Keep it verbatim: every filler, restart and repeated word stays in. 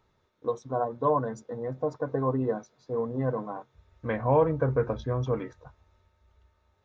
Los galardones en estas categorías se unieron a "Mejor Interpretación Solista".